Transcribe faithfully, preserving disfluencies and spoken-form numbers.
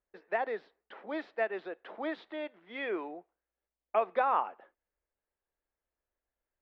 that is twist. That is a twisted view of God.